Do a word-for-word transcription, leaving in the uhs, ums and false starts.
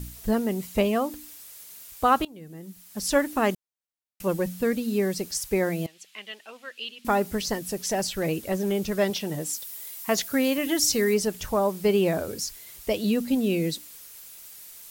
them and failed? Bobby Newman, a certified counselor with thirty years experience and an over eighty-five percent success rate as an interventionist, has created a series of twelve videos that you can use